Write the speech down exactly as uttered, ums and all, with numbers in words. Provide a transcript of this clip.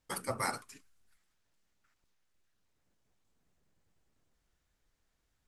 esta parte.